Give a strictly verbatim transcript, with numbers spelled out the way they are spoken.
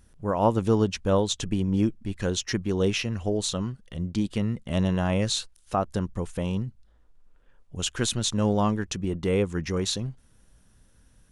Were all the village bells to be mute because Tribulation wholesome and Deacon Ananias thought them profane? Was Christmas no longer to be a day of rejoicing?